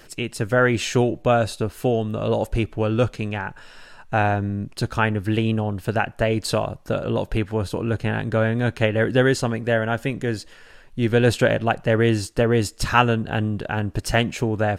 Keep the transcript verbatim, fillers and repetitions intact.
It's a very short burst of form that a lot of people are looking at um, to kind of lean on for that data that a lot of people are sort of looking at and going, okay, there there is something there. And I think as you've illustrated, like there is there is talent and and potential there